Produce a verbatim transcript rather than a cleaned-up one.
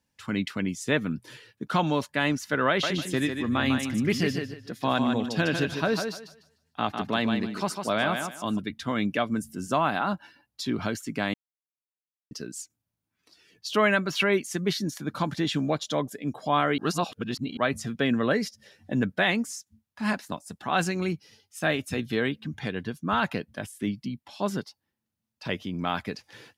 twenty twenty-seven. The Commonwealth Games Federation said it remains committed to finding an alternative host after blaming the cost blowouts on the Victorian government's desire to host the Games. Story number three, submissions to the Competition Watchdog's inquiry rates have been released, and the banks, perhaps not surprisingly, say it's a very competitive market. That's the deposit taking market.